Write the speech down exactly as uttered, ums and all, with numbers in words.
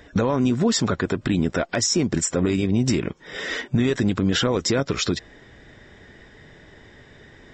давал не восемь, как это принято, а семь представлений в неделю. Но это не помешало театру, что